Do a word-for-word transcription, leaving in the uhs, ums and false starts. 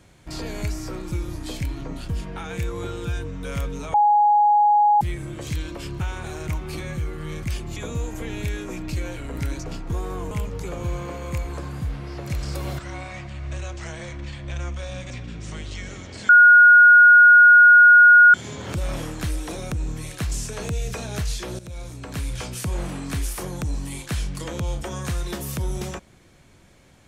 I will end up lost fusion. I don't care if you really care, it won't go. So I cry and I pray and I beg for you to love me, love me, say that you love me, fool me, fool me, go on and fool me.